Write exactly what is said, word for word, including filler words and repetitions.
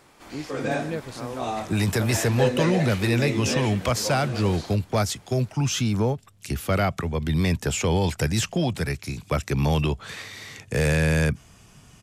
L'intervista è molto lunga, ve ne leggo solo un passaggio con quasi conclusivo che farà probabilmente a sua volta discutere, che in qualche modo eh,